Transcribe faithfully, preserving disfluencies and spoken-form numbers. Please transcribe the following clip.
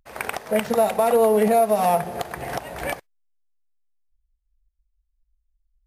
Thanks a lot. By the way, we have uh,